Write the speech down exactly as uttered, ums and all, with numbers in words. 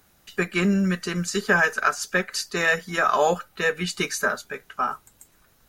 Ich beginne mit dem Sicherheitsaspekt, der hier auch der wichtigste Aspekt war.